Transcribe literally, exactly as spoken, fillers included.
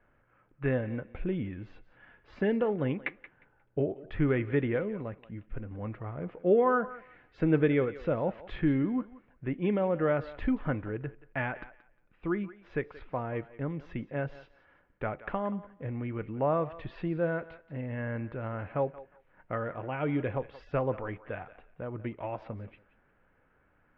then please send a link or to a video like you've put in OneDrive, or send the video itself to the email address two hundred at three sixty-five M C S dot com, and we would love to see that and uh, help or allow you to help celebrate that. That would be awesome if you